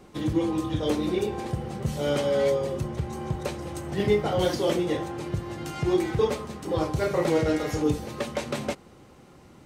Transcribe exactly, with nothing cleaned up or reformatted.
Di dua puluh tujuh tahun ini uh, diminta oleh suaminya untuk melakukan perbuatan tersebut.